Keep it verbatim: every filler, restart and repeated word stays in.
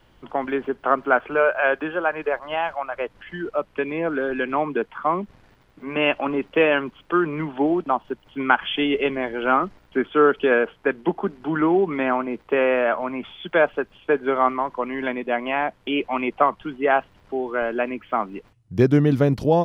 combler ces trente places-là. Euh, déjà l'année dernière, on aurait pu obtenir le, le nombre de trente, mais on était un petit peu nouveau dans ce petit marché émergent. C'est sûr que c'était beaucoup de boulot, mais on était, on est super satisfait du rendement qu'on a eu l'année dernière et on est enthousiaste pour euh, l'année qui s'en vient. Dès deux mille vingt-trois,